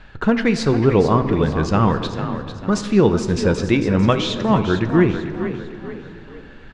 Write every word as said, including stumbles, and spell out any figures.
A country so little opulent as ours must feel this necessity in a much stronger degree.